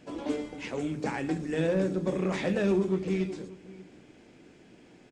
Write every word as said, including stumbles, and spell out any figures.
حومت على البلاد بالرحلة وبكيت